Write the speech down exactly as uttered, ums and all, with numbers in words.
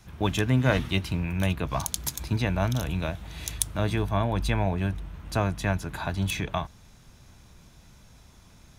我觉得应该也挺那个吧，挺简单的应该。然后就反正我键盘我就照这样子卡进去啊。